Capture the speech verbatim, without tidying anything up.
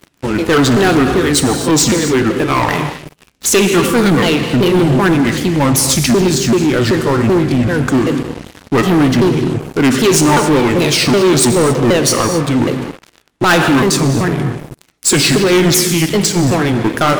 Or if there's another place more closely related than all. Save your for the night and in the morning if he wants to do his duty as regarding reading or good. What can we do? But if he is not willing, as surely as the Lord lives, I will do it. Lie here until morning. So she laid his feet until morning, but got